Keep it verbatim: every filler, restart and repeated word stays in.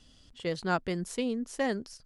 She has not been seen since.